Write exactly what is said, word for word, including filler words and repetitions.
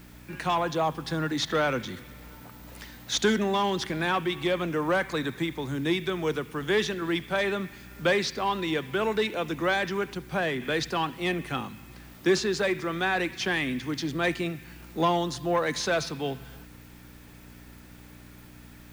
College opportunity strategy. Student loans can now be given directly to people who need them with a provision to repay them based on the ability of the graduate to pay, based on income. This is a dramatic change which is making loans more accessible